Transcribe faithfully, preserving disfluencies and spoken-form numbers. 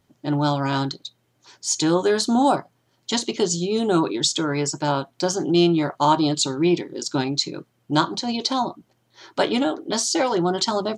and well-rounded. Still, there's more. Just because you know what your story is about doesn't mean your audience or reader is going to. Not until you tell them. But you don't necessarily want to tell them